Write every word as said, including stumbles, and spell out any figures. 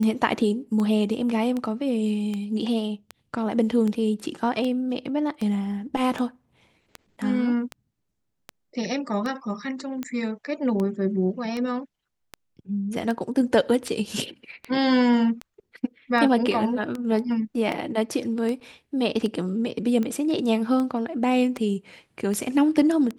Hiện tại thì mùa hè thì em gái em có về nghỉ hè. Còn lại bình thường thì chỉ có em, mẹ với lại là ba thôi. Đó. Ừm, Thế em có gặp khó khăn trong việc kết nối với bố của em không? Ừ, dạ nó cũng tương tự á chị. Ừm, và Nhưng mà cũng kiểu có nó, nó ừm, dạ nói chuyện với mẹ thì kiểu mẹ bây giờ mẹ sẽ nhẹ nhàng hơn, còn lại ba em thì kiểu sẽ nóng tính hơn một